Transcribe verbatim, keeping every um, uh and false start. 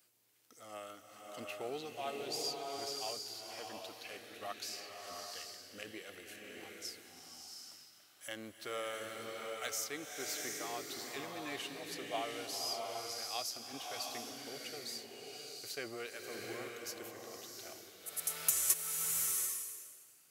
uh, control the virus without having to take drugs every day, maybe every few months. And uh, I think with regard to the elimination of the virus, uh, there are some interesting approaches. If they will ever work, it's difficult to tell.